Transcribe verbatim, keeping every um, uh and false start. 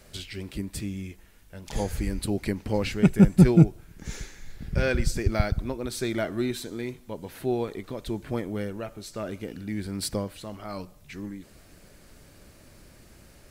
just drinking tea and coffee and talking posh right there until early state, like, I'm not going to say like recently, but before it got to a point where rappers started getting losing stuff, somehow jewelry